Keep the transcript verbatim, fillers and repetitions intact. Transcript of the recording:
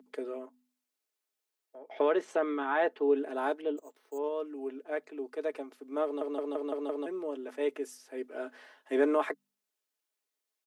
كده. حوار السماعات والألعاب للأطفال والأكل وكده كان في دماغنا مهم ولا فاكس؟ هيبقى هيبقى إن هو حاجة